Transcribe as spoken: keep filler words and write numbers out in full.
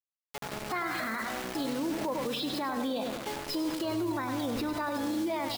大喊，你如果不是教练，今天录完影就到医院